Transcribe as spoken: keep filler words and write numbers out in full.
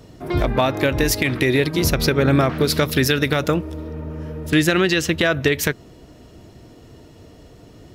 अब बात करते हैं इसके इंटीरियर की। सबसे पहले मैं आपको इसका फ्रीज़र दिखाता हूँ। फ्रीज़र में जैसे कि आप देख सकते